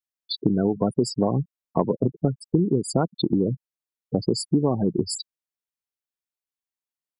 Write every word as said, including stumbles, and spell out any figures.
genau, was es war, aber etwas in ihr sagte ihr, dass es die Wahrheit ist.